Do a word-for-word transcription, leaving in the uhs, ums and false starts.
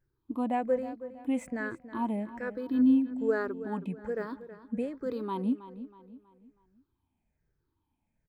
ग'दावरी, कृष्णा आरो कावेरीनि गुवार ब'द्वीपफोरा बे बोरिमानि